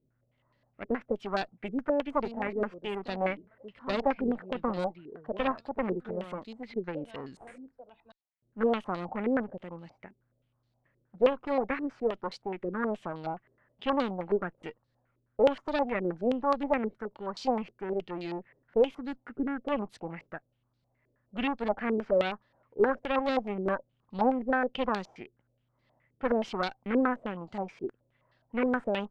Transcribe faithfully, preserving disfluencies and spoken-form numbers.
私たちはデジタルビザで対応しているため、大学に行くことも働くこともできません。ノアさんはこのように語りました。状況を打破しようとしていたノアさんは、去年のごがつ、オーストラリアの人道ビザの取得を支援しているという Facebook グループを見つけました。グループの管理者は、オーストラリア人のモンザー・ケダー氏。ケダー氏はノアさんに対し、ノアさん一